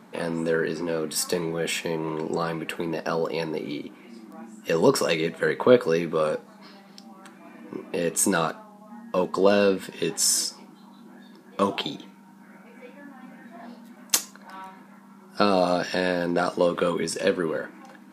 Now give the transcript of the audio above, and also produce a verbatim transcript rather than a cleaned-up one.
and there is no distinguishing line between the L and the E. It looks like it very quickly, but it's not Oklev, it's Oki. Uh, and that logo is everywhere.